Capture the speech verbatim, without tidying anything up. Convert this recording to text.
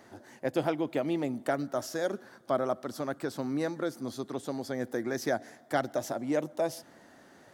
Esto es algo que a mí me encanta hacer para las personas que son miembros. Nosotros somos en esta iglesia Cartas Abiertas.